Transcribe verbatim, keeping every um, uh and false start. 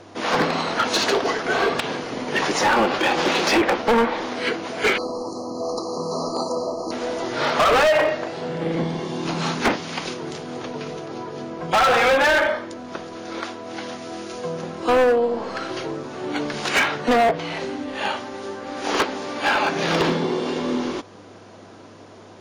Just don't worry about it. If it's Alan, Beth, we can take him. Harley? Harley, you in there? Oh, Matt.